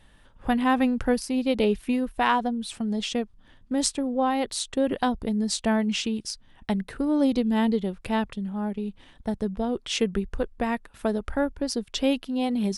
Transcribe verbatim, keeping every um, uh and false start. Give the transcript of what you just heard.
When having proceeded a few fathoms from the ship, Mister Wyatt stood up in the stern sheets, and coolly demanded of Captain Hardy that the boat should be put back for the purpose of taking in his